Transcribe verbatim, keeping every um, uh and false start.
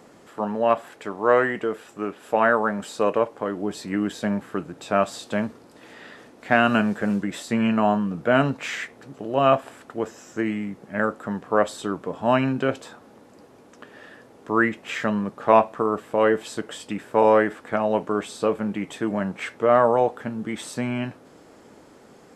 from left to right of the firing setup I was using for the testing. Cannon can be seen on the bench to the left with the air compressor behind it. Breech on the copper five sixty-five caliber seventy-two inch barrel can be seen.